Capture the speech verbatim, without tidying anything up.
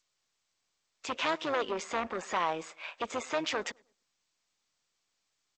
To calculate your sample size, it's essential to